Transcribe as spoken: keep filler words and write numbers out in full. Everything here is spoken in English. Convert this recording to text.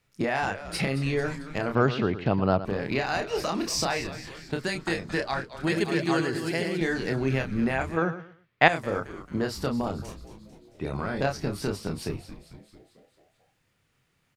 Yeah, ten year anniversary coming up there. Yeah, I just, I'm excited to think that, that our, we could be doing this ten years and we have never, ever missed a month. Damn right. That's consistency.